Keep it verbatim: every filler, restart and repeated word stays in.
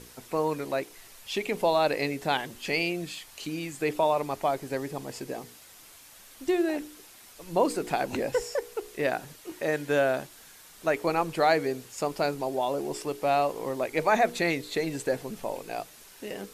my phone, and like shit can fall out at any time. Change, keys, they fall out of my pockets every time I sit down. Do they? Most of the time, yes. Yeah. And uh, like when I'm driving, sometimes my wallet will slip out, or like if I have change, change is definitely falling out. Yeah.